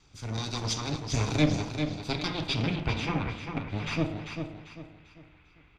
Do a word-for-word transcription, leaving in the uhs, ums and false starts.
Enfermedad, ya lo sabéis, terrible, terrible. Cerca de ocho mil personas.